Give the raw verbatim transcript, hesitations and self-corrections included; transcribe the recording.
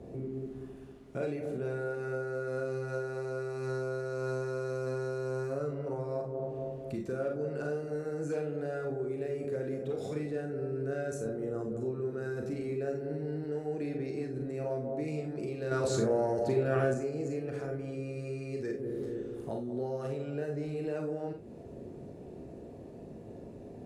ألف لام را كتاب أنزلناه إليك لتخرج الناس من الظلمات إلى النور بإذن ربهم إلى صراط العزيز الحميد الله الذي له